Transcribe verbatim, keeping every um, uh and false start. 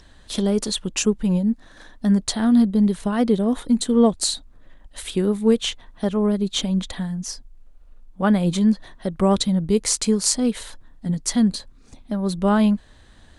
Regulators were trooping in, and the town had been divided off into lots, a few of which had already changed hands. One agent had brought in a big steel safe and a tent, and was buying